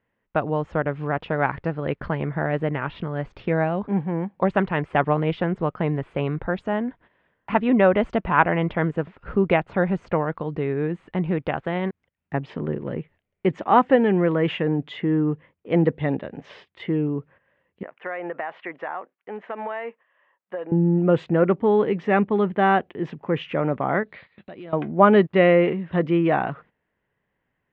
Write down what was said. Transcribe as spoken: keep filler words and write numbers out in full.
but will sort of retroactively claim her as a nationalist hero, mm-hmm. or sometimes several nations will claim the same person. Have you noticed a pattern in terms of who gets her historical dues and who doesn't? Absolutely. It's often in relation to independence, to you know, throwing the bastards out in some way. The most notable example of that is, of course, Joan of Arc. You know, Juana de Padilla.